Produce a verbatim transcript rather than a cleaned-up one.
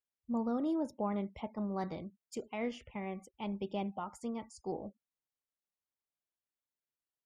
Maloney was born in Peckham, London, to Irish parents and began boxing at school.